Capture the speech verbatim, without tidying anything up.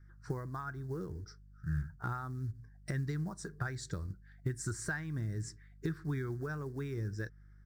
for a Māori world. Mm. Um, and then what's it based on? It's the same as if we are well aware that